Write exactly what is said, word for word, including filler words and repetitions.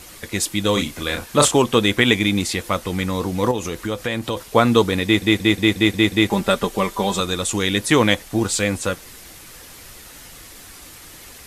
che sfidò Hitler. L'ascolto dei pellegrini si è fatto meno rumoroso e più attento quando Benedetto ha contato qualcosa della sua elezione, pur senza